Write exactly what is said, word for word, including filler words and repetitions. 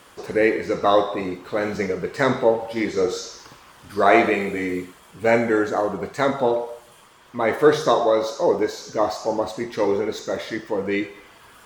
Today is about the cleansing of the temple, Jesus driving the vendors out of the temple. My first thought was, oh, this gospel must be chosen especially for the